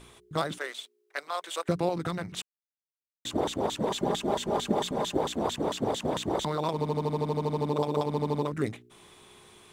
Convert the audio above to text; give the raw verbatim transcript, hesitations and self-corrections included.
Guy's face. And now to suck up all the comments. Swash, swash, swash, swash, swash, swash, swash, swash, swash, swash, swash, swash, swash, swash, drink.